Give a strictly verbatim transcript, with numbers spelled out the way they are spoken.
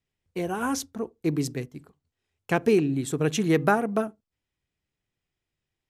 Era aspro e bisbetico. Capelli, sopracciglia e barba